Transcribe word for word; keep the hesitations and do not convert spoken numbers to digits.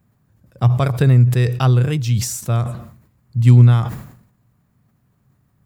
appartenente al regista di una